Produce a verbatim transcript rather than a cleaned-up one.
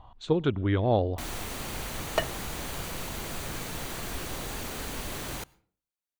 So did we all.